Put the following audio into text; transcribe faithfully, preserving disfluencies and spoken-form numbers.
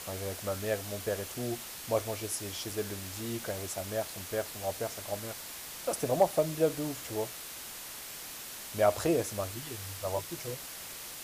Enfin, avec ma mère, mon père et tout. Moi, je mangeais chez elle le midi, quand il y avait sa mère, son père, son grand-père, sa grand-mère. Ça, c'était vraiment familial de ouf, tu vois. Mais après, elle s'est mariée, elle va voir plus, tu vois.